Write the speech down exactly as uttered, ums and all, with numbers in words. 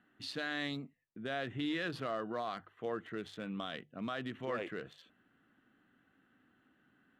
saying that he is our rock, fortress, and might, a mighty fortress. Right.